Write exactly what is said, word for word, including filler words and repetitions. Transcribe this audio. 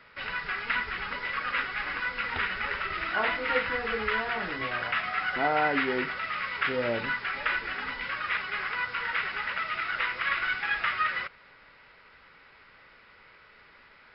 Acho que eu tinha ganhado. Ai, eu quero.